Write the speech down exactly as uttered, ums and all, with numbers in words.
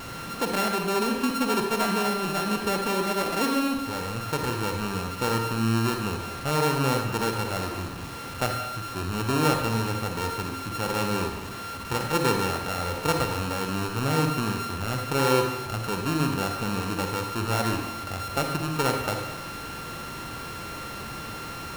Popravde dôvodníci boli považovaní za nepriateľov režimu. Slovensko prezornilo spoločný jednu národnú zdrojka reality. Fašistickú hnebu a pomýle sa bolševickú červenú. Pre obe bola práve propaganda jedným z najúčinnejších nástrojov, ako vyniť vlastnemu obyvateľstvu hlavy a pacifikovať